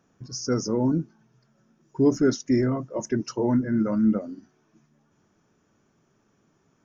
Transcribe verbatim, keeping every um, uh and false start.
ist der Sohn Kurfürst Georg auf dem Thron in London.